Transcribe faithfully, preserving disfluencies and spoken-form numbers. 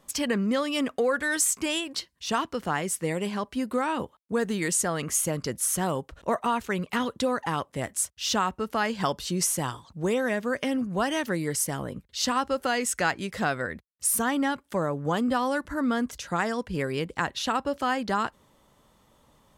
hit a million orders stage? Shopify's there to help you grow. Whether you're selling scented soap or offering outdoor outfits, Shopify helps you sell. Wherever and whatever you're selling, Shopify's got you covered. Sign up for a one dollar per month trial period at shopify dot com.